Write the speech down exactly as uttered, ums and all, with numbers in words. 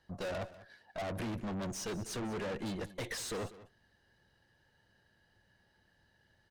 uh, vridmomentssensorer i ett exo